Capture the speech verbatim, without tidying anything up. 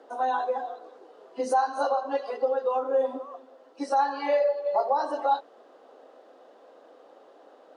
समय आ गया, किसान सब अपने खेतों में दौड़ रहे हैं। किसान ये भगवान से